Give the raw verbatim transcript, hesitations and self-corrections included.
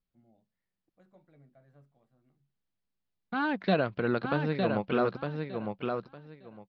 como, pues complementar esas cosas, ¿no? Ah, claro, pero lo que pasa es que como cloud, lo que pasa es que como cloud,